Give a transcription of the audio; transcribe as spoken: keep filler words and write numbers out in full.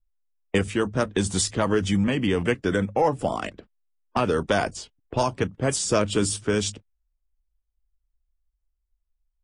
If your pet is discovered, you may be evicted and or fined. Other pets, pocket pets such as fish,